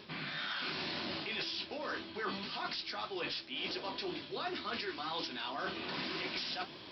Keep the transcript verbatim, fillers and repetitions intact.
In a sport where pucks travel at speeds of up to one hundred miles an hour, except